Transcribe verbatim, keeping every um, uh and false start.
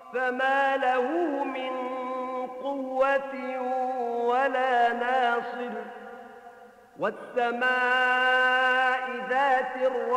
فما له من قوة ولا ناصر والسماء ذات الرجل